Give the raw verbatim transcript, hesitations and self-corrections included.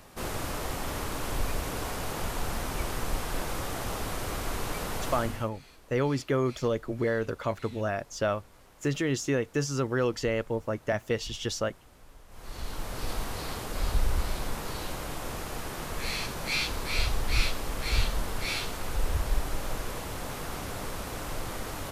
Find home. They always go to like where they're comfortable at. So it's interesting to see like this is a real example of like that fish is just like